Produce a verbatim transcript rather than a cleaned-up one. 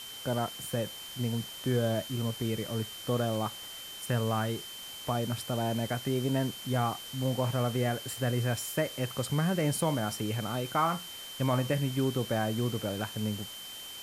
aikana se niin kuin työilmapiiri oli todella sellainen painostava ja negatiivinen, ja mun kohdalla vielä sitä lisäsi se, että koska mähän tein somea siihen aikaan, ja mä olin tehnyt YouTubea, ja YouTube oli lähtenyt niin kuin